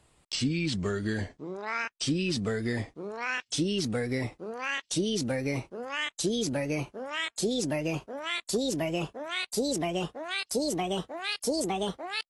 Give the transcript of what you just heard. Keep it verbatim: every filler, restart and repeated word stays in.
Cheeseburger. Cheeseburger. Cheeseburger. Cheeseburger. Cheeseburger. Cheeseburger. Cheeseburger. Cheeseburger. Cheeseburger. Cheeseburger.